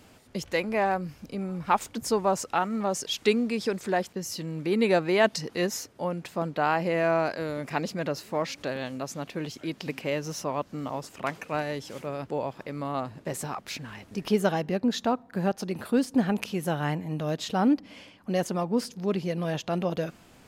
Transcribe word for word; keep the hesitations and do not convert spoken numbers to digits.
Ich denke, ihm haftet sowas an, was stinkig und vielleicht ein bisschen weniger wert ist. Und von daher äh, kann ich mir das vorstellen, dass natürlich edle Käsesorten aus Frankreich oder wo auch immer besser abschneiden. Die Käserei Birkenstock gehört zu den größten Handkäsereien in Deutschland. Und erst im August wurde hier ein neuer Standort eröffnet.